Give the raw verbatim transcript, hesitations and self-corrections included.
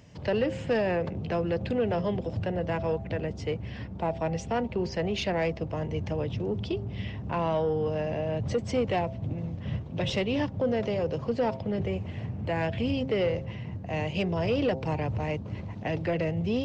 مختلف دولتونو نه هم غوښتنه دغه وکړه چې په افغانستان کې اوسنی شرایط باندې توجه وکړي او چې د بشري حقوقو او د ښځو حقوقو د غي د حمایت لپاره باید ګړندی